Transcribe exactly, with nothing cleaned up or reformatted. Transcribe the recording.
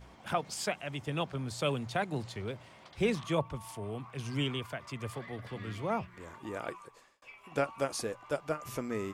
helped set everything up and was so integral to it, his drop of form has really affected the football club as well. Yeah, yeah, I, that that's it. That that for me